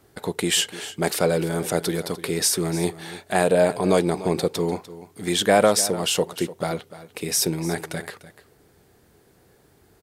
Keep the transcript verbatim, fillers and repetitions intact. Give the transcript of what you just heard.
is megfelelően fel tudjatok készülni erre a nagynak mondható vizsgára, szóval sok tippel készülünk nektek.